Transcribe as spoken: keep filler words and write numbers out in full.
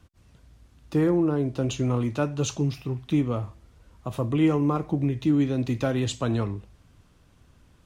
Té una intencionalitat desconstructiva: afeblir el marc cognitiu identitari espanyol.